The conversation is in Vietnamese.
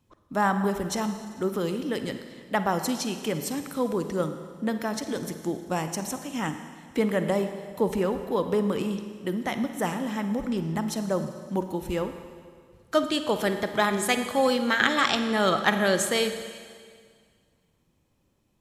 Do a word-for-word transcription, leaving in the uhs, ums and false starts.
và mười phần trăm đối với lợi nhuận, đảm bảo duy trì kiểm soát khâu bồi thường, nâng cao chất lượng dịch vụ và chăm sóc khách hàng. Phiên gần đây, cổ phiếu của bê em i đứng tại mức giá là hai mươi mốt nghìn năm trăm đồng một cổ phiếu. Công ty cổ phần tập đoàn Danh Khôi, mã là en rờ xê,